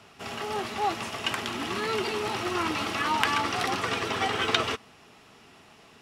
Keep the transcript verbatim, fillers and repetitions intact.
Oh, hot. I'm getting hot.